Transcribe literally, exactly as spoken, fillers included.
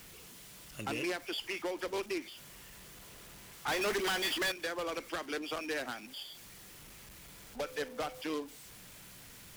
And, and we have to speak out about this. I know the management, they have a lot of problems on their hands, but they've got to